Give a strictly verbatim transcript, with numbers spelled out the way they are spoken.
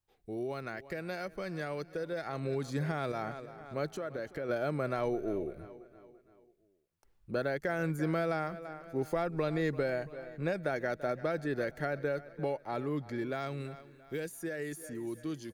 Wɔna ke ne eƒe nyawo te ɖe amewo dzi hã la, metsɔa ɖeke le eme na wo o. Gbe ɖeka ŋdi me la, fofoa gblɔ nɛ be neda gatagbadzɛ ɖeka ɖe kpɔ alo gli la ŋu ɣe sia ɣi si wòdo